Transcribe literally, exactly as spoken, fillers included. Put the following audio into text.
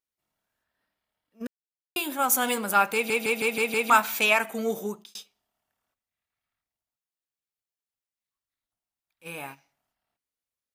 Não tem relacionamento, mas ela teve, teve, teve uma fera com o Hulk. É.